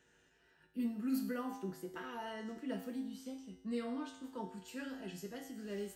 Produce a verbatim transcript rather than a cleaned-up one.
une blouse blanche, donc c'est pas non plus la folie du siècle. Néanmoins, je trouve qu'en couture, je sais pas si vous avez